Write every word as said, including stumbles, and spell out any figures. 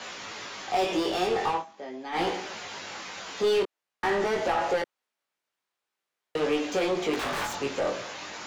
At the end of the night, he was under doctor to return to the hospital.